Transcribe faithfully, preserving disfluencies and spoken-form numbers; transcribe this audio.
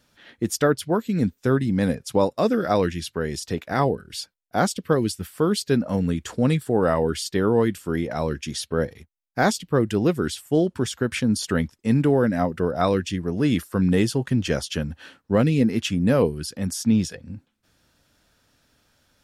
It starts working in thirty minutes, while other allergy sprays take hours. Astepro is the first and only twenty-four hour steroid-free allergy spray. Astepro delivers full prescription-strength indoor and outdoor allergy relief from nasal congestion, runny and itchy nose, and sneezing.